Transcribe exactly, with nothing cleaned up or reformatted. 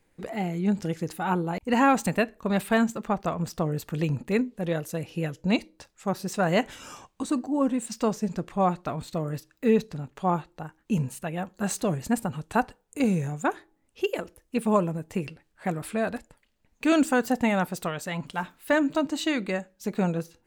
Det är ju inte riktigt för alla. I det här avsnittet kommer jag främst att prata om stories på LinkedIn, där det alltså är helt nytt för oss i Sverige. Och så går det ju förstås inte att prata om stories utan att prata Instagram, där stories nästan har tagit över helt i förhållande till själva flödet. Grundförutsättningarna för stories är enkla. femton till tjugo sekunders